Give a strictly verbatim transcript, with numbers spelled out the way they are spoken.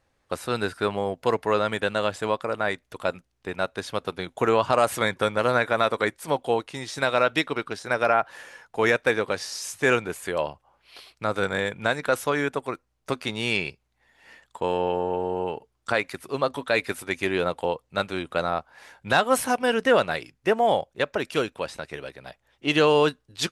まあするんですけども、ポロポロ涙流してわからないとかってなってしまった時に、これはハラスメントにならないかなとか、いつもこう気にしながら、ビクビクしながら、こうやったりとかしてるんですよ。なのでね、何かそういうところ、時に、こう、解決、うまく解決できるような、こう、なんというかな、慰めるではない。でも、やっぱり教育はしなければいけない。医療塾